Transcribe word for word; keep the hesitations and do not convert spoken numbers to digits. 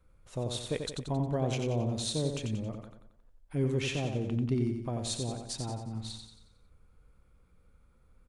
thus fixed upon Bragelonna's searching look, overshadowed indeed by a slight sadness.